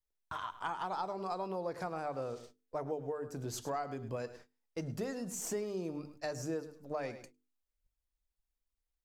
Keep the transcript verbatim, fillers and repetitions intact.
I, I, I don't know. I don't know like kind of how to, like what word to describe it, but it didn't seem as if like